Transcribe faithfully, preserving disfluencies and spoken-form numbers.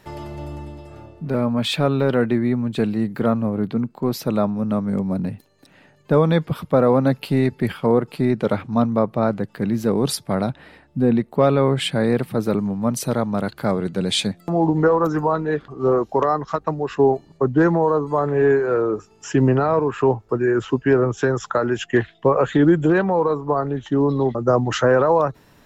د مشال راډیوي مجلې ګران اوریدونکو سلامونه مې ومنئ. د اونۍ په خپرونه کې پېښور کې د رحمان بابا د کلیزه عرس په اړه د لیکوال او شاعر فضل مومن سره مرکه اورېدلی شي. لومړۍ ورځ باندې قرآن ختم وشو، په دویمه ورځ باندې سیمینار وشو په د سوپر ساينس کالج کې، په اخیری درېمه ورځ باندې چې نو دا مشاعره وه